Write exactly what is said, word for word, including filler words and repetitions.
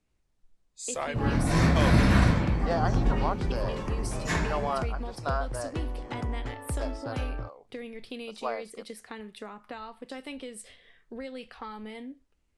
Cyber. Oh. Yeah, I need to watch that. Used to you know what? I'm just not that. Week, and then at some point center, during your teenage years, it just kind of dropped off, which I think is really common.